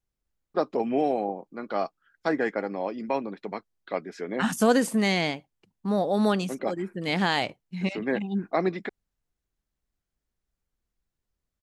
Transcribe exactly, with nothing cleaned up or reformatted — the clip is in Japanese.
だともう、なんか、海外からのインバウンドの人ばっかですよね。あ、そうですね。もう主にそうなんか、ですね。はい。ですよね。アメリカ